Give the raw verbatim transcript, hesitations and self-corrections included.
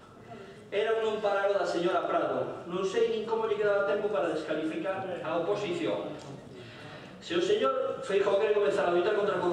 Era un non paralo da señora Prado. Non sei nin como lle quedaba tempo para descalificar a oposición. Se o señor Feijóo quere comenzar a loitar contra a